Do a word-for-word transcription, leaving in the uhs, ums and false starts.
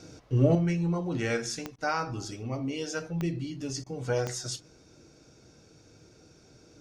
Um homem e uma mulher sentados em uma mesa com bebidas e conversas.